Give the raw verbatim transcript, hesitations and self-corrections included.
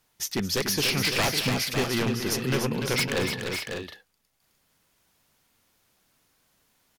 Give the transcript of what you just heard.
ist dem Sächsischen Staatsministerium des Innern unterstellt.